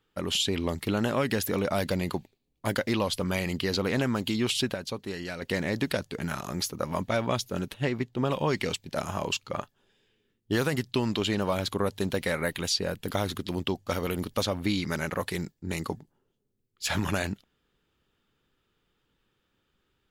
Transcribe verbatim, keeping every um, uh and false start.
silloin. Kyllä ne oikeasti oli aika, niin kuin, aika ilosta meininkiä. Se oli enemmänkin just sitä, että sotien jälkeen ei tykätty enää angstata, vaan päinvastoin, että hei vittu, meillä on oikeus pitää hauskaa. Ja jotenkin tuntui siinä vaiheessa, kun ruvettiin tekemään Recklessia, että kahdeksankymmentäluvun Tukkahevi oli niin kuin tasan viimeinen rockin niin kuin semmoinen